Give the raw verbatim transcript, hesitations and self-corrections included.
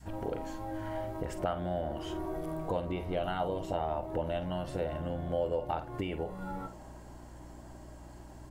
pues estamos condicionados a ponernos en un modo activo